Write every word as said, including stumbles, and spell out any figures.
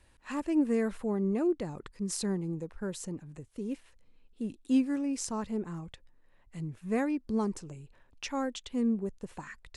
Having therefore no doubt concerning the person of the thief, he eagerly sought him out, and very bluntly charged him with the fact.